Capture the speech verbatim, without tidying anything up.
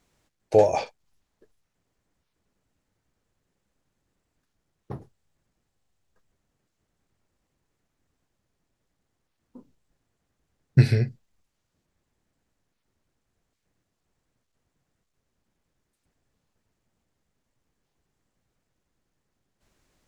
Boah. Mhm.